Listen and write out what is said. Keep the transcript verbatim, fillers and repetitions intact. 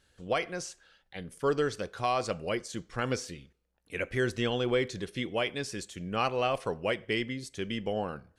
whiteness and furthers the cause of white supremacy. It appears the only way to defeat whiteness is to not allow for white babies to be born.